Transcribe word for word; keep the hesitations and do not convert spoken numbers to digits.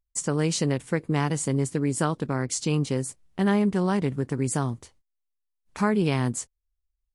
Installation at Frick Madison is the result of our exchanges, and I am delighted with the result. Party ads.